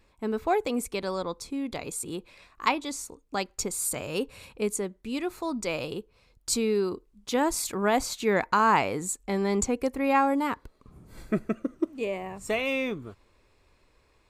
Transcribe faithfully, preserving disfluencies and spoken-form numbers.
And before things get a little too dicey, I just like to say it's a beautiful day to just rest your eyes and then take a three-hour nap. Yeah. Same.